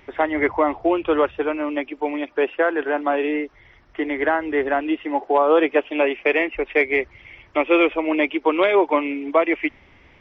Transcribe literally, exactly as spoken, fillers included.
Los años que juegan juntos, el Barcelona es un equipo muy especial, el Real Madrid tiene grandes, grandísimos jugadores que hacen la diferencia, o sea que nosotros somos un equipo nuevo con varios fichajes